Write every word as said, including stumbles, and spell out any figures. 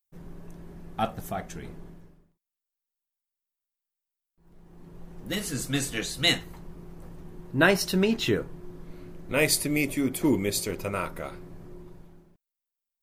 at the factory. This is Mister Smith. Nice to meet you. Nice to meet you too, Mister Tanaka.